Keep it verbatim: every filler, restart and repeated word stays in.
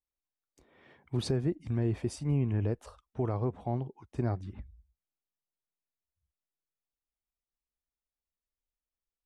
Vous savez, il m'avait fait signer une lettre pour la reprendre aux Thénardier.